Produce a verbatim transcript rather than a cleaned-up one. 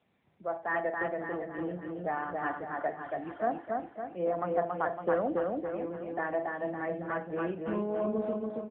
Boa tarde a todos os ouvintes da Rádio Radicativa. É uma satisfação estar aqui mais uma vez no